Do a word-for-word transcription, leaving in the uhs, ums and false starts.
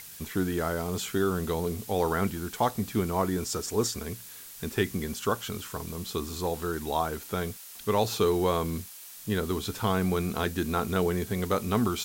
through the ionosphere and going all around you. They're talking to an audience that's listening and taking instructions from them. So this is all very live thing. But also, um, you know, there was a time when I did not know anything about numbers